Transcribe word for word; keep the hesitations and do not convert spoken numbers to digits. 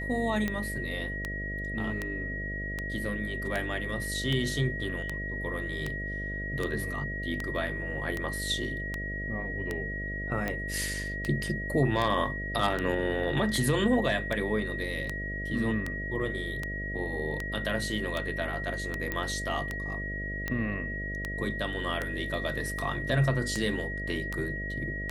構ありますね。あの既存に行く場合もありますし、新規のところにどうですか、うん、って行く場合もありますし。なるほど。はい。で結構まああのー、まあ既存の方がやっぱり多いので、既存のところにこう新しいのが出たら新しいの出ましたとか、うん、こういったものあるんでいかがですかみたいな形で持っていくっていう